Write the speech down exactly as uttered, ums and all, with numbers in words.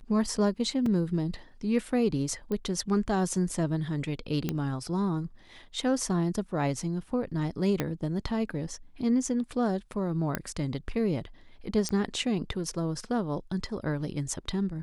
More sluggish in movement, the Euphrates, which is one thousand seven hundred eighty miles long, shows signs of rising a fortnight later than the Tigris and is in flood for a more extended period. It does not shrink to its lowest level until early in September.